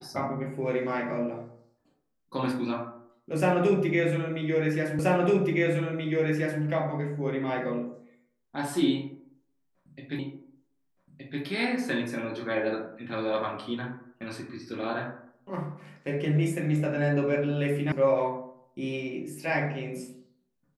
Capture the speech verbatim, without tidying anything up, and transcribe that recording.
Sanno che fuori Michael. Come scusa? Lo sanno tutti che io sono il migliore sia sul... Lo sanno tutti che io sono il migliore sia sul campo che fuori, Michael. Ah sì? E, per... e perché stai iniziando a giocare da... entrando dalla panchina e non sei più titolare? Oh, perché il mister mi sta tenendo per le finali pro i Strankins.